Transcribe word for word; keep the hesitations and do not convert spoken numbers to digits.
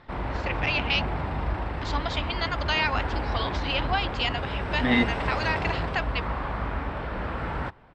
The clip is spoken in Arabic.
اصرف اي حاجه، بس هما شايفين ان انا بضيع وقتي وخلاص. هي هوايتي انا بحبها، ماشي. انا متعوده على كده حتى بنبقى